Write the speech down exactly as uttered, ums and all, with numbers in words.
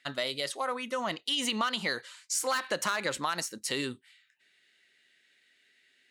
on Vegas. What are we doing? Easy money here. Slap the Tigers minus the two.